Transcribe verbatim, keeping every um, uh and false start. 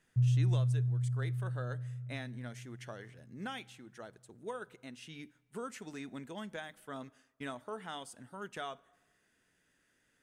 She loves it, works great for her, and you know, she would charge it at night, she would drive it to work, and she virtually, when going back from you know her house and her job,